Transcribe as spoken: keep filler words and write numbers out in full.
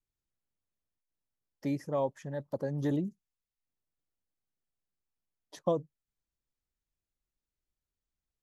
तीसरा ऑप्शन है पतंजलि। चौ